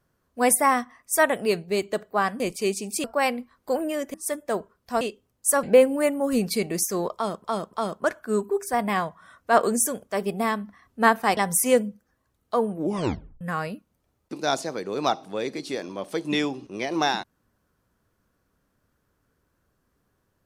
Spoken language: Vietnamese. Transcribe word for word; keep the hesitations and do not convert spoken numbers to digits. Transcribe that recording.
Ngoài ra, do đặc điểm về tập quán, thể chế chính trị quen cũng như thể dân tộc, thói do bề nguyên mô hình chuyển đổi số ở ở ở bất cứ quốc gia nào vào ứng dụng tại Việt Nam mà phải làm riêng, ông Vũ Hồng nói. Chúng ta sẽ phải đối mặt với cái chuyện mà fake news, nghẽn mạng.